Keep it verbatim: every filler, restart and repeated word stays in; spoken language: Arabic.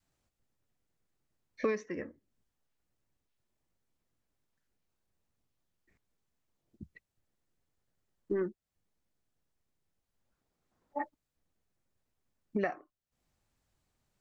فزت كده. مم. لا.